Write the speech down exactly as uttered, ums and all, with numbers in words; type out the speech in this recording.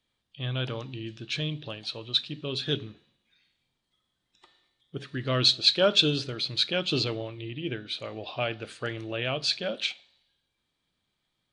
And I don't need the chain plane, so I'll just keep those hidden. With regards to sketches, there are some sketches I won't need either, so I will hide the frame layout sketch.